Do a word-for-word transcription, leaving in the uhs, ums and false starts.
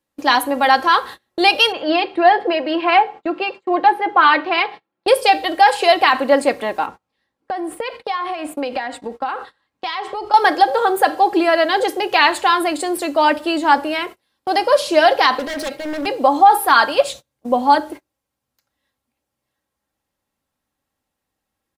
Class में पढ़ा था, लेकिन ये ट्वेल्थ में भी है जो कि एक छोटा सा पार्ट है किस चैप्टर का, शेयर कैपिटल चैप्टर का। कंसेप्ट क्या है इसमें कैश बुक का, कैश बुक का मतलब तो हम सबको क्लियर है ना, जिसमें कैश ट्रांजैक्शंस रिकॉर्ड की जाती हैं। तो देखो शेयर कैपिटल चैप्टर में भी बहुत सारी बहुत